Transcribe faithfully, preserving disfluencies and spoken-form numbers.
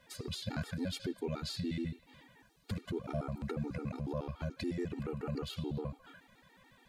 seterusnya akhirnya spekulasi, berdoa, mudah-mudahan Allah hadir, mudah-mudahan Rasulullah